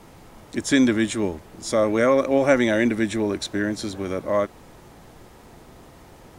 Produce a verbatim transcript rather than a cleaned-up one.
It's individual, so we're all having our individual experiences with it. I